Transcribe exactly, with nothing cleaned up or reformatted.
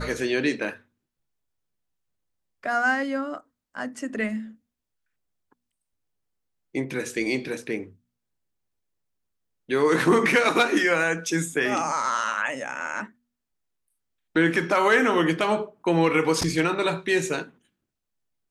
Que señorita. Caballo hache tres. Interesting, interesting. Yo voy con caballo hache seis. Ah, ya. Pero es que está bueno porque estamos como reposicionando las piezas.